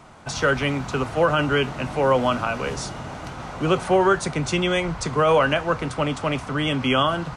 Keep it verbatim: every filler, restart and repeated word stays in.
charging to the four hundred and four oh one highways. We look forward to continuing to grow our network in twenty twenty-three and beyond.